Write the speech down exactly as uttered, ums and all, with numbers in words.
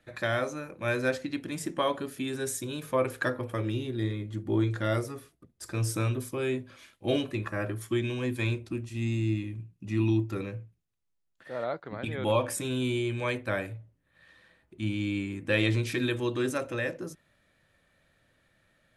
casa, mas acho que de principal que eu fiz assim, fora ficar com a família e de boa em casa, descansando, foi ontem, cara. Eu fui num evento de, de luta, né? Caraca, maneiro. Kickboxing e Muay Thai. E daí a gente levou dois atletas.